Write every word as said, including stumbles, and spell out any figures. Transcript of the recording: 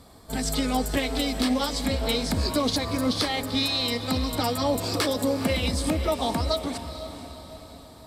Mas que não peguei duas vezes. Não cheque no cheque, não no talão todo mês. Fui pra Valhalla pro